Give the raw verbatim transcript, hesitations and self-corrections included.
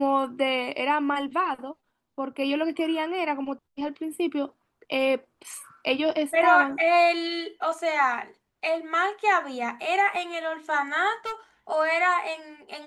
como de, era malvado, porque ellos lo que querían era, como te dije al principio, eh, ellos estaban... Pero el, o sea, el mal que había, ¿era en el orfanato o era en, en